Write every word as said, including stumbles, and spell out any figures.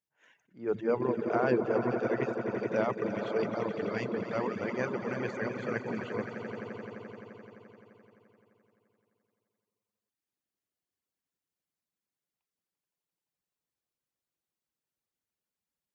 Y yo te iba a preguntar, yo te iba a preguntar que si te daba permiso ahí para lo que le vas a inventar, porque sabes que ya se pone a investigar misiones con nosotros.